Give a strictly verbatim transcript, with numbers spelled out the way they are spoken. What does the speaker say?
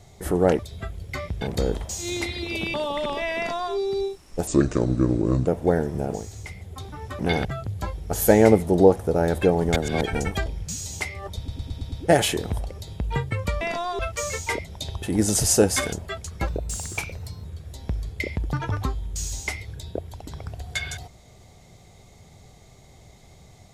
for right. But I think I'm gonna win. End up wearing that one. Nah. A fan of the look that I have going on right now. Cashew. Jesus assistant.